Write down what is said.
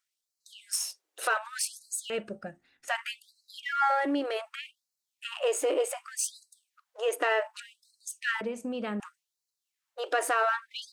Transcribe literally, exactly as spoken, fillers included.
famosos de esa época. O sea, tengo grabado en mi mente ese, ese concierto y estaba yo y mis padres mirando y pasaban